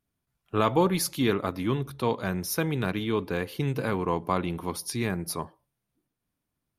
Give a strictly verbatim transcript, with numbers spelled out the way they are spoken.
Laboris kiel adjunkto en Seminario de Hind-Eŭropa Lingvoscienco.